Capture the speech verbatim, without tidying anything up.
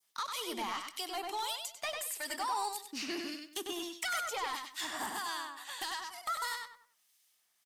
I'll pay you back. Get my point? Thanks for the gold. Gotcha!